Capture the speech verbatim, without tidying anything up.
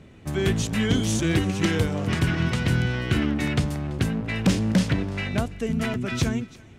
It's music, yeah. Nothing ever changed.